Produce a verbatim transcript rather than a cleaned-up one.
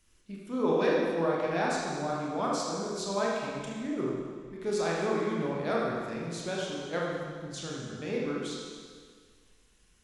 He flew away before I could ask him why he wants them, and so I came to you, because I know you know everything, especially everything concerning the neighbors.